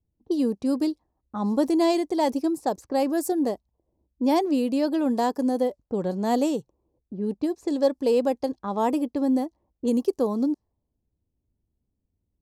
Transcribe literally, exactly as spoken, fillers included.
യൂട്യൂബിൽ അമ്പതിനായിരത്തിലധികം സബ്സ്ക്രൈബേഴ്സ് ഉണ്ട്. ഞാൻ വീഡിയോകൾ ഉണ്ടാക്കുന്നത് തുടർന്നാലേ YouTube silver play button award കിട്ടുമെന്ന് എനിക്ക് തോന്നുന്നു.